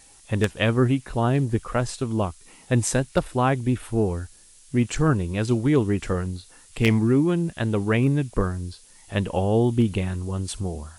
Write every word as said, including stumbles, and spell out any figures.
And if ever he climbed the crest of luck, and set the flag before, returning as a wheel returns, came ruin and the rain that burns, and all began once more.